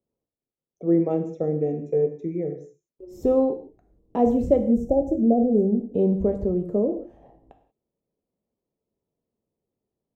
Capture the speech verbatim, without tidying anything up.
three months turned into two years. So, as you said, you started modeling in Puerto Rico.